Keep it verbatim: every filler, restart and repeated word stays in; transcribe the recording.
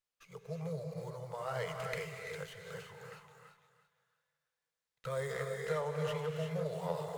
Joku muu kuin oma äiti keittäisi pesua. Tai että olisi joku muu hahmo.